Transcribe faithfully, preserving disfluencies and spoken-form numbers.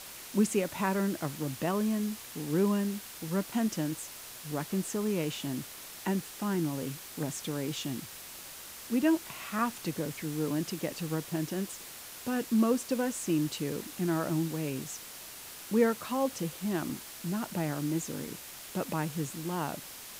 We see a pattern of rebellion, ruin, repentance, reconciliation, and finally, restoration. We don't have to go through ruin to get to repentance, but most of us seem to in our own ways. We are called to Him, not by our misery, but by His love,